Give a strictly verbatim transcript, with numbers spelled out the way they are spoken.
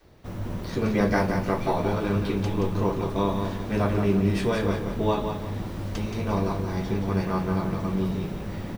คือมันมีอาการการกระเพาะด้วยเลยต้องกินพวกลดกรดแล้วก็เมลาโทนินที่ช่วยแบบพวกให้นอนหลับง่ายขึ้นคนไหนนอนไม่หลับแล้วก็มี